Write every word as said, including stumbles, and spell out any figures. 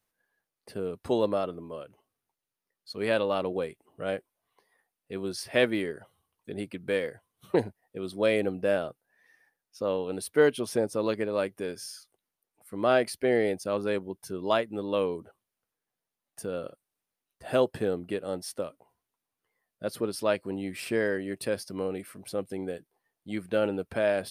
to pull him out of the mud. So he had a lot of weight, right? It was heavier than he could bear. It was weighing him down. So in a spiritual sense, I look at it like this. From my experience, I was able to lighten the load to help him get unstuck. That's what it's like when you share your testimony from something that you've done in the past